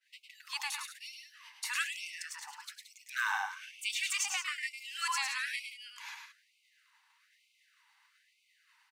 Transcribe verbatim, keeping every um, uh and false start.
여기도 좋네. 주름이 있어서 정말 좋거든요. 이제 휴지 시간에는 고무줄